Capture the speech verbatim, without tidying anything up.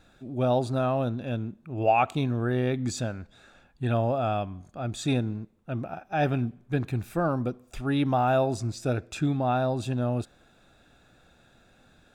wells now and, and walking rigs. And, you know, um, I'm seeing, I'm, I haven't been confirmed, but three miles instead of two miles, you know.